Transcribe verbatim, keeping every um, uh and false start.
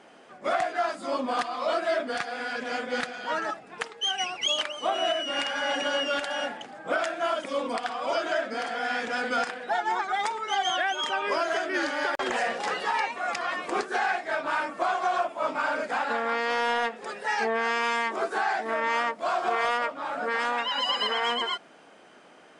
Wena Zuma, ole meneme. Ole meneme. Wena Zuma, ole meneme. Ole meneme. Uteke man fogo for Malgala. Uteke man fogo for Malgala.